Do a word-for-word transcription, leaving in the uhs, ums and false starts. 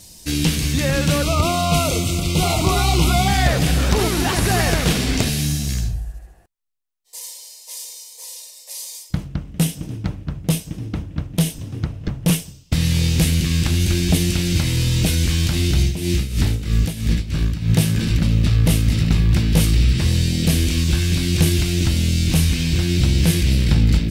Y el dolor se vuelve un placer.